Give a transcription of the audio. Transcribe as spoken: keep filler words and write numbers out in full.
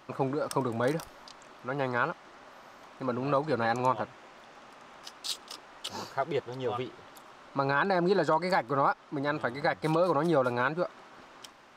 Không được, không được mấy đâu. Nó nhanh ngán lắm. Nhưng mà đúng nấu kiểu này ăn ngon thật. Khác biệt nó nhiều vị. Mà ngán này em nghĩ là do cái gạch của nó. Mình ăn phải cái gạch, cái mỡ của nó nhiều là ngán chưa ạ.